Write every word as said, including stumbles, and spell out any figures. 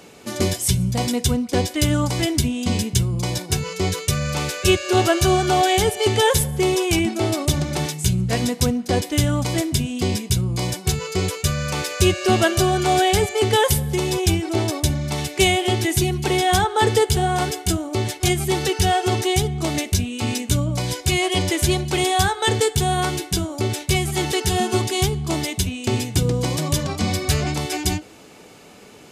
Sin darme cuenta te he ofendido y tu abandono es mi castigo. Sin darme cuenta te he ofendido y tu abandono es mi castigo. Quererte siempre, amarte tanto, es el pecado que he cometido. Quererte siempre, amarte tanto, es el pecado que he cometido.